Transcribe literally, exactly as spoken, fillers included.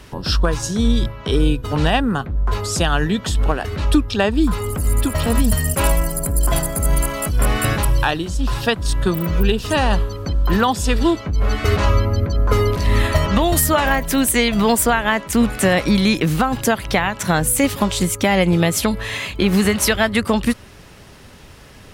qu'on choisit et qu'on aime, c'est un luxe pour la, toute la vie, toute la vie. Allez-y, faites ce que vous voulez faire. Lancez-vous. Bonsoir à tous et bonsoir à toutes. Il est vingt heures quatre, c'est Francesca à l'animation et vous êtes sur Radio Campus.